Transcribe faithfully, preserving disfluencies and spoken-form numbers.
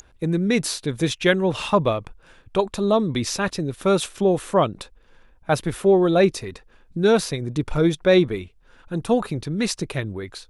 In the midst of this general hubbub, Doctor Lumbey sat in the first floor front, as before related, nursing the deposed baby, and talking to Mister Kenwigs.